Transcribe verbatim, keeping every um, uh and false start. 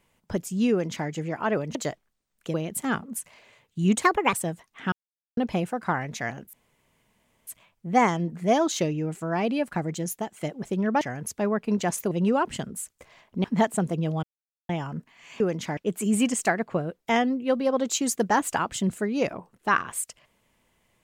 puts you in charge of your auto insurance. The way it sounds. You tell Progressive how you're going to pay for car insurance. Then they'll show you a variety of coverages that fit within your budget insurance by working just the giving you options. Now that's something you'll want to rely on. You in charge. It's easy to start a quote, and you'll be able to choose the best option for you fast.